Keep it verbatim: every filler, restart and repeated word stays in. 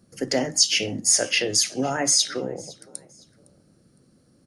The dance tunes such as Rye Straw.